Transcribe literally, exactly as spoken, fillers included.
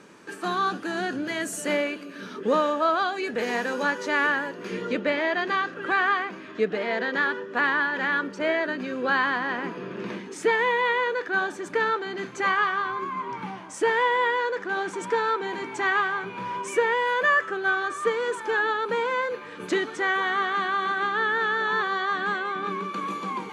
For goodness sake, whoa, you better watch out. You better not cry. You better not pout. I'm telling you why. Santa Claus is coming to town. Santa Claus is coming to town. Santa Claus is coming to town.